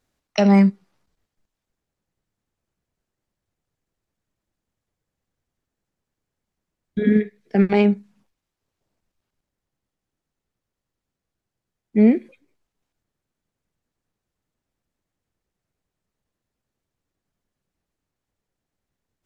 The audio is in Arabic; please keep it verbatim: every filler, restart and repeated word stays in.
تمام. مم. تمام. مم.